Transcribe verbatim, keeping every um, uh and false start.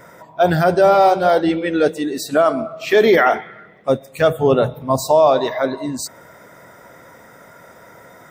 أن هدانا لملة الإسلام شريعة قد كفلت مصالح الإنسان